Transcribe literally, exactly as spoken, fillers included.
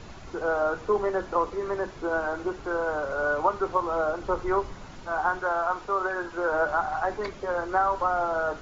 uh, two minutes or three minutes uh, in this uh, uh, wonderful uh, interview. Uh, and uh, I'm sure there is, uh, I think uh, now uh,